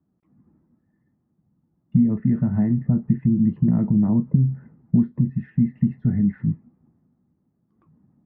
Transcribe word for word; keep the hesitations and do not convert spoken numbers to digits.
Die auf ihrer Heimfahrt befindlichen Argonauten wussten sich schließlich zu helfen.